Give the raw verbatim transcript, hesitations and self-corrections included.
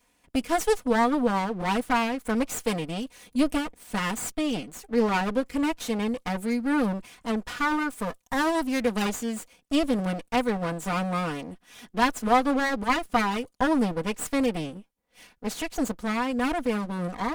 Because with wall-to-wall Wi-Fi from Xfinity, you get fast speeds, reliable connection in every room, and power for all of your devices, even when everyone's online. That's wall-to-wall Wi-Fi only with Xfinity. Restrictions apply, not available in all